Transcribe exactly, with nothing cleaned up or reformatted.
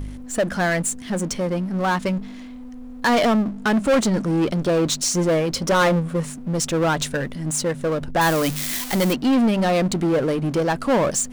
said Clarence, hesitating and laughing. "I am unfortunately engaged today to dine with Mister Rochford and Sir Philip Baddely, and in the evening I am to be at Lady Delacour's.